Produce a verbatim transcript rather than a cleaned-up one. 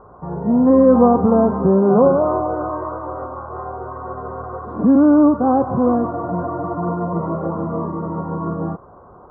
Near a blessed Lord, to thy precious